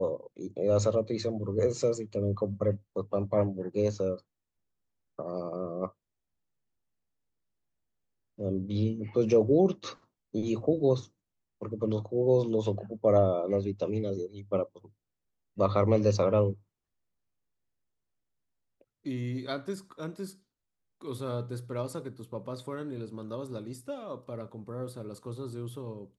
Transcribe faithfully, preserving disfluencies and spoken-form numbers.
o- y, y hace rato hice hamburguesas y también compré pues, pan para hamburguesas. Ah, también pues yogurt y jugos, porque pues los jugos los ocupo para las vitaminas y así, para pues, bajarme el desagrado. Y antes, antes, o sea, ¿te esperabas a que tus papás fueran y les mandabas la lista para comprar, o sea, las cosas de uso